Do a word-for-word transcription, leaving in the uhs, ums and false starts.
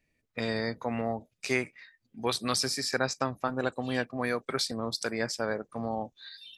Eh, como que vos, no sé si serás tan fan de la comida como yo, pero sí me gustaría saber cómo